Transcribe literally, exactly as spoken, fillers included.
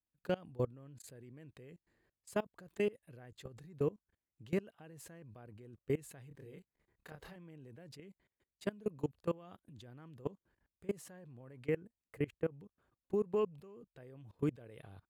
ᱠᱟᱜ ᱵᱚᱨᱱᱚᱱ ᱥᱟᱹᱨᱤ ᱢᱮᱱᱛᱮ ᱥᱟᱵ ᱠᱟᱛᱮ ᱨᱟᱭᱪᱚৌᱫᱷᱩᱨᱤ ᱫᱚ ᱜᱮᱞᱟᱨᱮᱥᱟᱭ ᱵᱟᱨᱜᱮᱞ ᱯᱮ ᱥᱟᱹᱦᱤᱛ ᱨᱮ ᱠᱟᱛᱷᱟᱭ ᱢᱮᱱ ᱞᱮᱫᱟ ᱡᱮ ᱪᱚᱱᱫᱨᱚᱜᱩᱯᱛᱚᱣᱟᱜ ᱡᱟᱱᱟᱢ ᱫᱚ ᱯᱮᱥᱟᱭ ᱢᱚᱲᱮᱜᱮᱞ ᱠᱷᱨᱤᱥᱴᱚᱯᱩᱨᱵᱟᱵᱫᱚ ᱛᱟᱭᱚᱢ ᱦᱩᱭ ᱫᱟᱲᱮᱭᱟᱜᱼᱟ ᱾